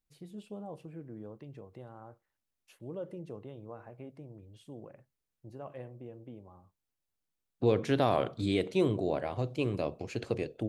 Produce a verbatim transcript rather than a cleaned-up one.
其实说到出去旅游订酒店啊，除了订酒店以外，还可以订民宿。诶，你知道 Airbnb 吗？我知道也订过，然后订的不是特别多。